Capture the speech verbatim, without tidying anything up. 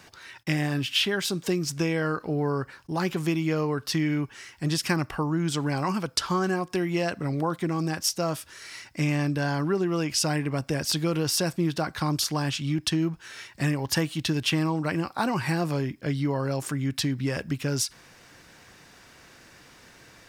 and share some things there, or like a video or two and just kind of peruse around. I don't have a ton out there yet, but I'm working on that stuff, and uh, really, really excited about that. So go to sethmuse.com slash YouTube and it will take you to the channel. Right now, I don't have a, a U R L for YouTube yet because